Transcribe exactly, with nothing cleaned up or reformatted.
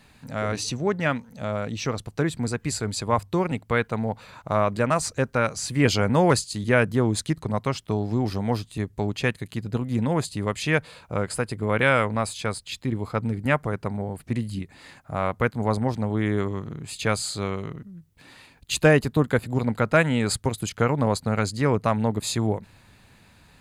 Сегодня, еще раз повторюсь, мы записываемся во вторник, поэтому для нас это свежая новость. Я делаю скидку на то, что вы уже можете получать какие-то другие новости. И вообще, кстати говоря, у нас сейчас четыре выходных дня, поэтому впереди. Поэтому, возможно, вы сейчас читаете только о фигурном катании, sports точка ru, новостной раздел, и там много всего.